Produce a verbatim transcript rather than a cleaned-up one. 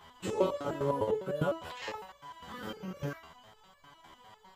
We'll open up.